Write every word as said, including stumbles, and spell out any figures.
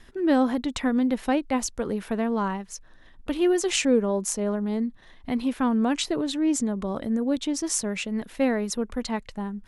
and Bill had determined to fight desperately for their lives. But he was a shrewd old sailorman, and he found much that was reasonable in the witch's assertion that fairies would protect them.